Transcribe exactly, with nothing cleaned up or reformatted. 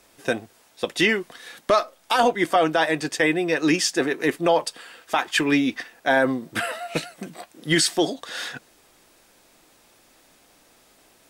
then it's up to you. But I hope you found that entertaining, at least, if, if not factually um, useful.